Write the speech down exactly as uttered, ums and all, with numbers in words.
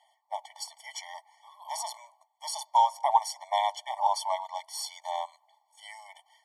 not too distant future. This is this is both. I want to see the match, and also I would like to see them viewed